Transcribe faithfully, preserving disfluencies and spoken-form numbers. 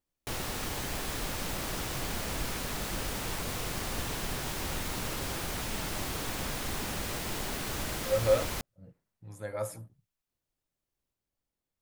Aham. Uns negócios.